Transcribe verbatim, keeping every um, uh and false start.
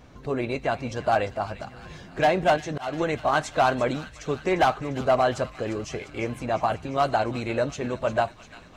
લઈને ત્યાંથી જતા રહેતા હતા. ક્રાઇમ બ્રાન્ચે દારૂ અને પાંચ કાર મળી છોતેર લાખનો મુદ્દામાલ જપ્ત કર્યો છે. એએમસીના પાર્કિંગમાં દારૂની રેલમ છેલ્લો પર્દા